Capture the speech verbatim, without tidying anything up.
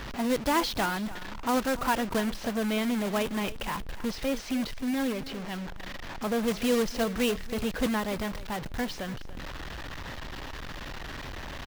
As it dashed on, Oliver caught a glimpse of a man in a white nightcap, whose face seemed familiar to him, although his view was so brief that he could not identify the person.